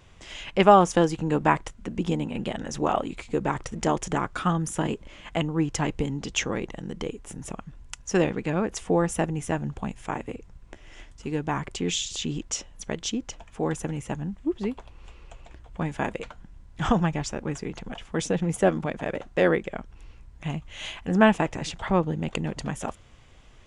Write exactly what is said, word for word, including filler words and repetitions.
If all else fails, you can go back to the beginning again as well. You could go back to the delta dot com site and retype in Detroit and the dates and so on. So there we go. It's four seventy-seven point five eight. So you go back to your sheet, spreadsheet, four seventy-seven, oopsie, point five eight. Oh my gosh, that weighs way too much. four seventy-seven point five eight. There we go. Okay. And as a matter of fact, I should probably make a note to myself.